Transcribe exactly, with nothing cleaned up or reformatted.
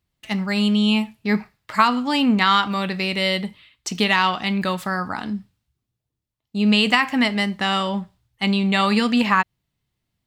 and rainy, you're probably not motivated to get out and go for a run. You made that commitment though, and you know you'll be happy.